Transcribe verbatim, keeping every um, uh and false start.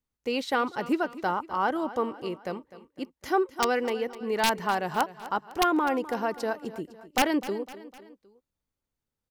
तेषाम् अधिवक्ता आरोपम् एतम् इत्थम् अवर्णयत् निराधारः, अप्रामाणिकः च इति, परन्तु